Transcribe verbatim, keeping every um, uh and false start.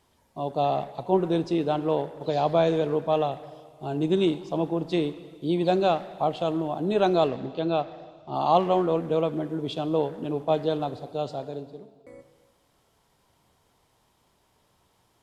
ఒక అకౌంట్ తెరిచి దాంట్లో ఒక యాభై ఐదు వేల రూపాయల నిధిని సమకూర్చి ఈ విధంగా పాఠశాలను అన్ని రంగాల్లో ముఖ్యంగా ఆల్రౌండ్ డెవలప్మెంట్ విషయంలో నేను ఉపాధ్యాయులు నాకు చక్కగా సహకరించారు.